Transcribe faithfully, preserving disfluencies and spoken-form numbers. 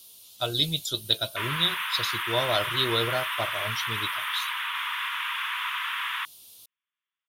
El límit sud de Catalunya se situava al riu Ebre per raons militars.